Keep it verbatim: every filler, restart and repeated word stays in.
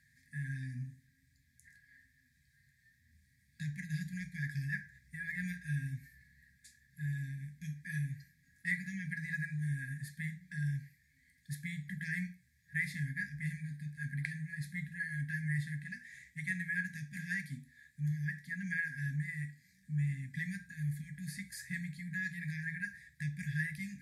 තප්පර දහතුනක් ඔය කාලයක්. ඒ වගේම ඒක තමයි අපිට දීලා තියෙන ස්පීඩ් ස්පීඩ් ටු ටයිම් රේෂියෝ එක. අපි එහෙම ගත්තොත් අපිට කියනවා ස්පීඩ් ටු ටයිම් රේෂියෝ කියලා. ඒ කියන්නේ මෙයාට තප්පර හයකින් මම ආයෙත් කියන්නේ මේ මේ ප්ලිමත් four two six හෙමිකියුඩා කියන කාර් එකට තප්පර හයකින්